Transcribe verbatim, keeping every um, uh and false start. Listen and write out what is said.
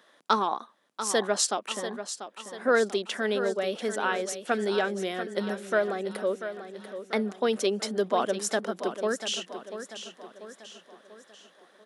Ah, said Rostopchín, hurriedly turning away his eyes from the young man in the fur-lined coat and pointing to the bottom step of the porch.